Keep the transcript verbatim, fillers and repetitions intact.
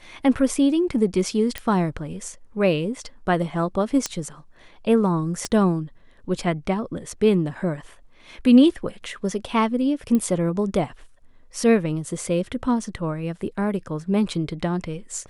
and proceeding to the disused fireplace, raised, by the help of his chisel, a long stone, which had doubtless been the hearth, beneath which was a cavity of considerable depth, serving as a safe depository of the articles mentioned to Dantes.